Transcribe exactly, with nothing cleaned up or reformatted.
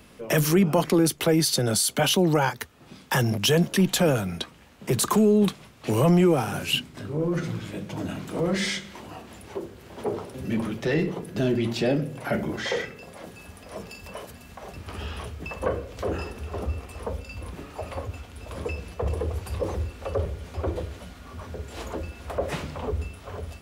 Every bottle is placed in a special rack and gently turned. It's called remuage. Gauche, vous faites tourner à gauche. Mes bouteilles d'un huitième à gauche.